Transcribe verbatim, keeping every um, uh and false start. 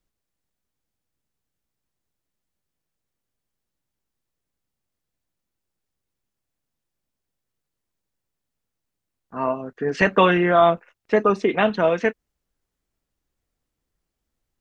Ờ, thì sếp tôi ờ, sếp tôi xịn lắm trời ơi, sếp